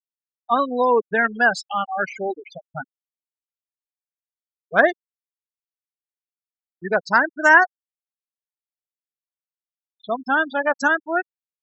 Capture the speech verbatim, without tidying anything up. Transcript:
unload their mess on our shoulders sometimes. Right? You got time for that? Sometimes I got time for it.